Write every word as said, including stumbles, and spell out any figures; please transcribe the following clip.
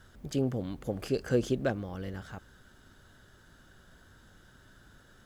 จริงผมผมเคยคิดแบบหมอเลยนะครับ